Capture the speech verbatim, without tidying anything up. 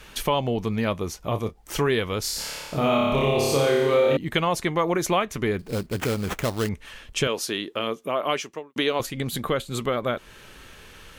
far more than the others, other three of us. Uh, but also, uh, you can ask him about what it's like to be a, a, a journalist covering Chelsea. Uh, I, I should probably be asking him some questions about that.